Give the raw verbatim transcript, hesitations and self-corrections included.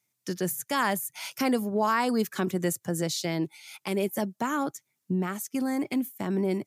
to discuss kind of why we've come to this position. And it's about masculine and feminine